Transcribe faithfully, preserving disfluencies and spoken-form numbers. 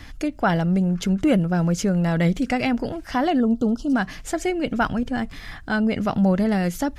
kết quả là mình trúng tuyển vào một trường nào đấy thì các em cũng khá là lúng túng khi mà sắp xếp nguyện vọng ấy thưa anh. À, nguyện vọng một hay là sắp